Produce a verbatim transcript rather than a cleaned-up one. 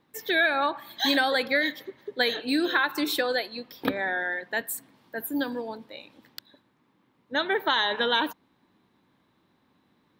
It's true. You know, like you're like you have to show that you care. That's that's the number one thing. Number five, the last